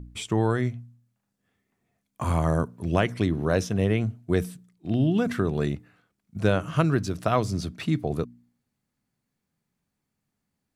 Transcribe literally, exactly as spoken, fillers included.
story are likely resonating with literally the hundreds of thousands of people that